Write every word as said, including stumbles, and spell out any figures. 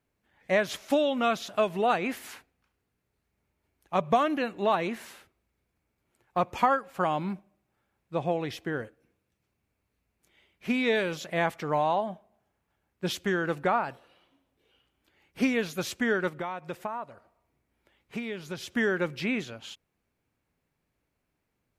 as fullness of life, abundant life, apart from the Holy Spirit. He is, after all, the Spirit of God. He is the Spirit of God the Father. He is the Spirit of Jesus.